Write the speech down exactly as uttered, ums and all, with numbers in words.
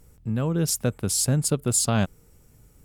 Notice that the sense of the silence